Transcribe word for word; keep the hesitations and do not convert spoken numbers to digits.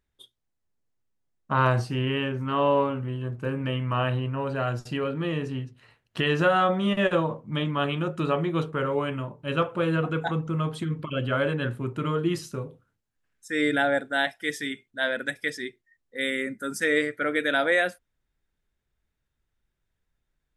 Así es, no, Luis, entonces me imagino, o sea, si vos me decís que esa da miedo, me imagino tus amigos, pero bueno, esa puede ser de pronto una opción para ya ver en el futuro, listo. Sí, la verdad es que sí, la verdad es que sí. Eh, entonces, espero que te la veas.